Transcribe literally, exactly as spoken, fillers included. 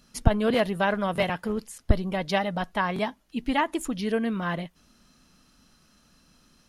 Gli spagnoli arrivarono a Veracruz per ingaggiare battaglia, i pirati fuggirono in mare.